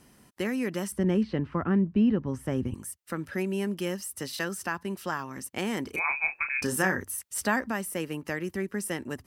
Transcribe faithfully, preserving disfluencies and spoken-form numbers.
They're your destination for unbeatable savings, from premium gifts to show-stopping flowers and desserts. Start by saving thirty-three percent with